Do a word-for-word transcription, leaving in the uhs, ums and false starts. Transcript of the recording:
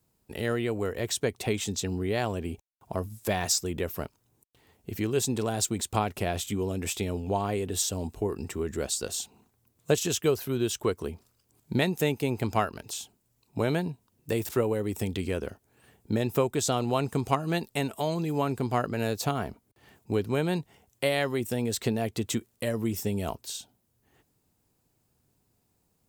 an area where expectations and reality are vastly different. If you listened to last week's podcast, you will understand why it is so important to address this. Let's just go through this quickly. Men think in compartments. Women, they throw everything together. Men focus on one compartment and only one compartment at a time. With women, everything is connected to everything else.